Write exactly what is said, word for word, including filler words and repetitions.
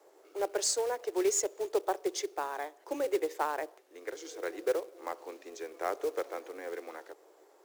Una persona che volesse appunto partecipare, come deve fare? L'ingresso sarà libero ma contingentato, pertanto noi avremo una capacità